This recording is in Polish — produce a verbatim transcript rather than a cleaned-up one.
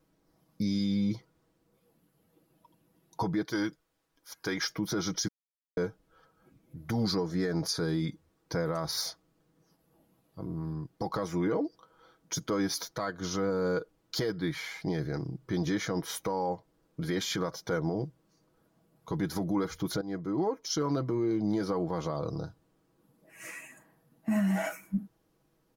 I kobiety w tej sztuce rzeczywiście dużo więcej teraz um, pokazują? Czy to jest tak, że kiedyś, nie wiem, pięćdziesiąt, sto, dwieście lat temu kobiet w ogóle w sztuce nie było, czy one były niezauważalne?